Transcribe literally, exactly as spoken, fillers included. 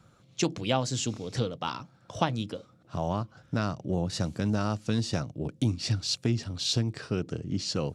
就不要是舒伯特了吧，换一个。好啊，那我想跟大家分享我印象非常深刻的一首